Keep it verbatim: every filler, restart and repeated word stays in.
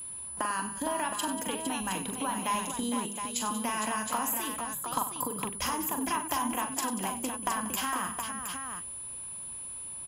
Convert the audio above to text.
ตามเพื่อรับชมคลิปใหม่ๆทุกวันได้ที่ช่องดารากอสซิปขอบคุณทุกท่านสำหรับการรับชมและติดตามค่ะ